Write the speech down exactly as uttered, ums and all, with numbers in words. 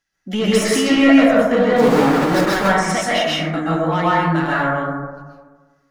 The exterior of the building looks like a section of a wine barrel.